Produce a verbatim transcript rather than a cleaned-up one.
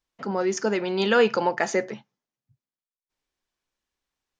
como disco de vinilo y como casete.